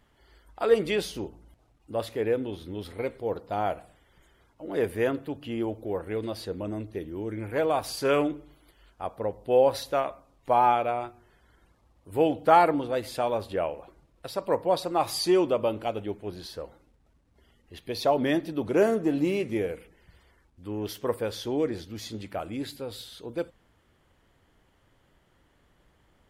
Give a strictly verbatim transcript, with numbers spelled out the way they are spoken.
Além disso, nós queremos nos reportar a um evento que ocorreu na semana anterior em relação à proposta para voltarmos às salas de aula. Essa proposta nasceu da bancada de oposição, especialmente do grande líder dos professores, dos sindicalistas, o deputado